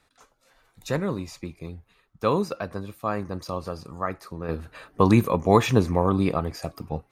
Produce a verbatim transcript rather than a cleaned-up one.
Generally speaking, those identifying themselves as "right to live" believe abortion is morally unacceptable.